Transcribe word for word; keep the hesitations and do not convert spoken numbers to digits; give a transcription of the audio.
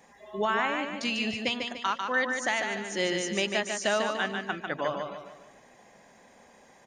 Why do you think awkward silences make us so uncomfortable?